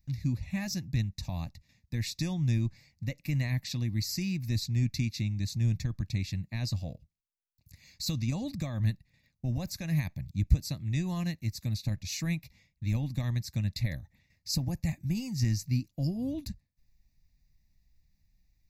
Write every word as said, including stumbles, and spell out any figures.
who hasn't been taught, they're still new, that can actually receive this new teaching, this new interpretation as a whole. So the old garment, well, what's going to happen? You put something new on it, it's going to start to shrink, the old garment's going to tear. So what that means is the old